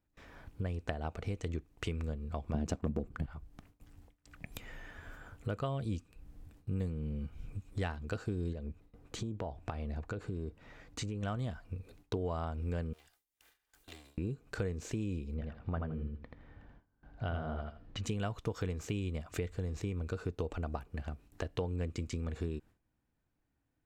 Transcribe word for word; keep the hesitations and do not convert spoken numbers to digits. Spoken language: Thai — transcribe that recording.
ในแต่ละประเทศจะหยุดพิมพ์เงินออกมาจากระบบนะครับแล้วก็อีกหนึ่งอย่างก็คืออย่างที่บอกไปนะครับก็คือจริงๆแล้วเนี่ยตัวเงินหรือ currency เนี่ยมันจริงๆแล้วตัว currency เนี่ย fiat currency มันก็คือตัวพันธบัตรนะครับแต่ตัวเงินจริงๆมันคือ